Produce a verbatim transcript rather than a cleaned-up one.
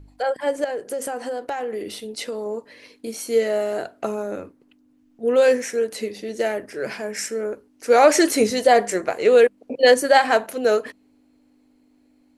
当他在在向他的伴侣寻求一些呃，无论是情绪价值还是主要是情绪价值吧，因为现在现在还不能